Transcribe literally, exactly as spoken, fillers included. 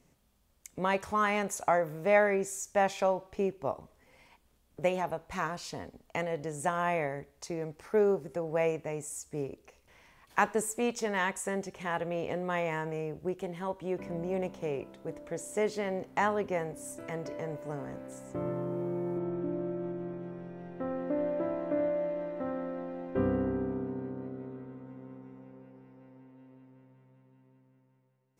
My clients are very special people. They have a passion and a desire to improve the way they speak. At the Speech and Accent Academy in Miami, we can help you communicate with precision, elegance, and influence.